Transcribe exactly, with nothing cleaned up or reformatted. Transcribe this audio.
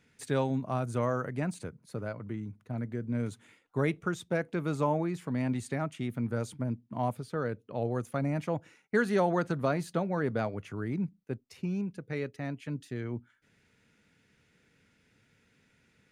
Still, odds are against it. So that would be kind of good news. Great perspective, as always, from Andy Stout, Chief Investment Officer at Allworth Financial. Here's the Allworth advice. Don't worry about what you read. The team to pay attention to